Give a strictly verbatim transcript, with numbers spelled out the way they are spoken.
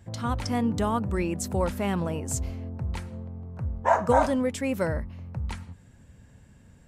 Top ten dog breeds for families. Golden Retriever.